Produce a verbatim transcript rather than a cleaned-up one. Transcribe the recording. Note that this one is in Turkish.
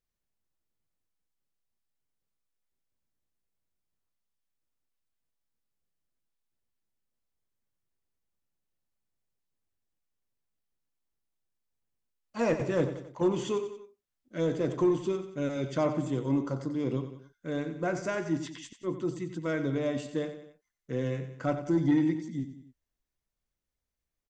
Evet, evet. Konusu evet, evet. Konusu e, çarpıcı. Onu katılıyorum. E, ben sadece çıkış noktası itibariyle veya işte e, kattığı yenilik